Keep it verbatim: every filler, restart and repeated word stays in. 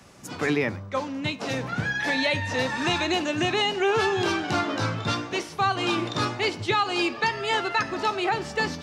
It's brilliant. Go native, creative, living in the living room. This folly is jolly, bend me over backwards on me hostess.